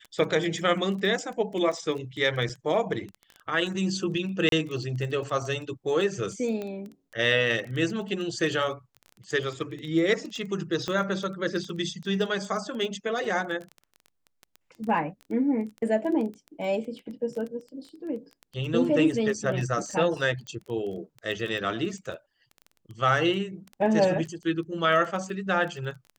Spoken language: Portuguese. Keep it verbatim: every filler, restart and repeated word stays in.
Só que a gente vai manter essa população que é mais pobre ainda em subempregos, entendeu? Fazendo coisas, Sim, é, mesmo que não seja, seja sub... E esse tipo de pessoa é a pessoa que vai ser substituída mais facilmente pela I A, né? vai. Uhum, exatamente. É esse tipo de pessoa que vai ser substituído. Quem não tem Infelizmente, né, no especialização, caso. né, que tipo é generalista, vai ser Aham. substituído com maior facilidade, né?